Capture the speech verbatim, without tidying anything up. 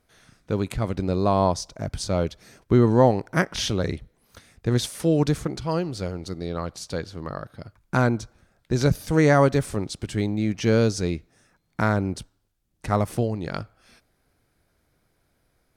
that we covered in the last episode. We were wrong. Actually, there is four different time zones in the United States of America. And there's a three-hour difference between New Jersey and California.